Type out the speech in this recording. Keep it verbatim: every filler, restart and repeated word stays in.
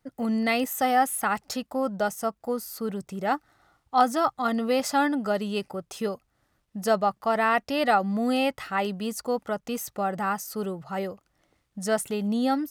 उन्नाइस सय साट्ठीको दशकको सुरुतिर अझ अन्वेषण गरिएको थियो जब कराटे र मुए थाईबिचको प्रतिस्पर्धा सुरु भयो, जसले नियम